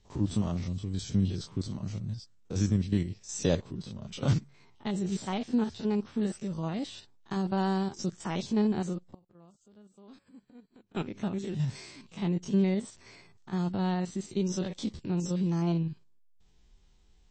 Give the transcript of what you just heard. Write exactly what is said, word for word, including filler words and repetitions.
cool zum Anschauen, so wie es für mich jetzt cool zum Anschauen ist. Das ist nämlich wirklich sehr cool zum Anschauen. Also die Seife macht schon ein cooles Geräusch, aber so zeichnen, also Bob Ross oder so, da bekomme ich jetzt keine Tingles, aber es ist eben so, da kippt man so hinein.